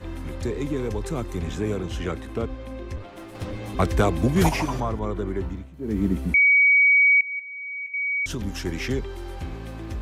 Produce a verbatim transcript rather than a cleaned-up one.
Ege ve Batı Akdeniz'de yarın sıcaklıklar, hatta bugün için Marmara'da bile bir iki derecelik nasıl yükselişi